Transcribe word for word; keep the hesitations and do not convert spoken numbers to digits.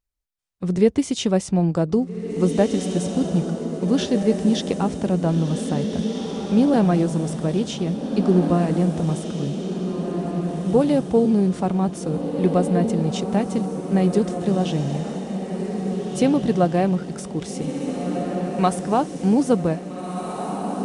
В две тысячи восьмом году в издательстве «Спутник» вышли две книжки автора данного сайта «Милое мое Замоскворечье» и «Голубая лента Москвы». Более полную информацию любознательный читатель найдет в приложениях. Темы предлагаемых экскурсий. Москва, Муза Б.